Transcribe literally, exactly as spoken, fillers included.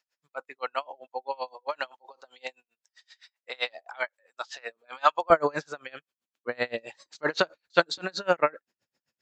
simpáticos, ¿no? Un poco, bueno, un poco también, eh, a ver, no sé, me da un poco de vergüenza también. eh, pero eso, son, son esos errores.